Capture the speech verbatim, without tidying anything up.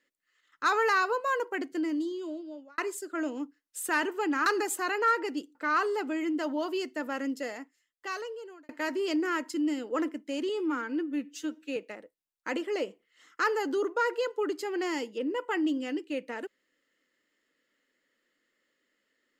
அவள அவமானப்படுத்தின நீயும் உன் வாரிசுகளும் சர்வனா. அந்த சரணாகதி கால்ல விழுந்த ஓவியத்தை வரைஞ்ச கலைஞனோட கதி என்ன ஆச்சுன்னு உனக்கு தெரியுமான்னு பிட்சு கேட்டாரு. அடிகளே, அந்த துர்பாகியம் பிடிச்சவன என்ன பண்ணீங்கன்னு கேட்டாரு.